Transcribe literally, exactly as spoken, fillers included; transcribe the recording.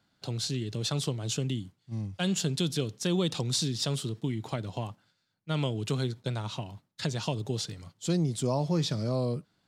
同事也都相处得蛮顺利，嗯，单纯就只有这位同事相处的不愉快的话，那么我就会跟他耗，看谁耗得过谁嘛。所以你主要会想要